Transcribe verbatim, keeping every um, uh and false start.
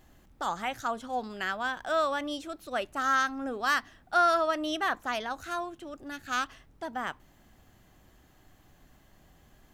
ต่อให้เขาชมนะว่าเออวันนี้ชุดสวยจังหรือว่าเออวันนี้แบบใส่แล้วเข้าชุดนะคะแต่แบบ